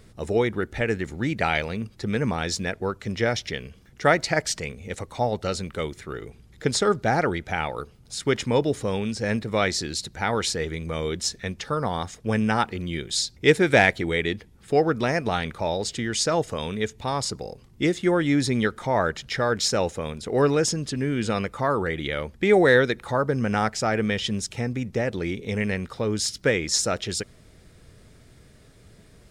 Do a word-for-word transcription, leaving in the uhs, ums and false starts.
Avoid repetitive redialing to minimize network congestion. Try texting if a call doesn't go through. Conserve battery power. Switch mobile phones and devices to power-saving modes and turn off when not in use. If evacuated, forward landline calls to your cell phone if possible. If you're using your car to charge cell phones or listen to news on the car radio, be aware that carbon monoxide emissions can be deadly in an enclosed space such as a